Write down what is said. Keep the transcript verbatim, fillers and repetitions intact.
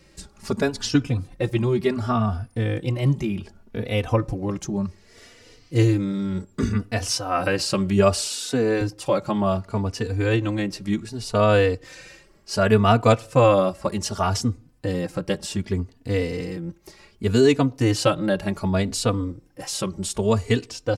for dansk cykling, at vi nu igen har øh, en andel øh, af et hold på World Touren? Øhm, altså, som vi også øh, tror jeg kommer, kommer til at høre i nogle af interviewsene, så, øh, så er det jo meget godt for, for interessen øh, for dansk cykling. Øh, jeg ved ikke, om det er sådan, at han kommer ind som, som den store helt, der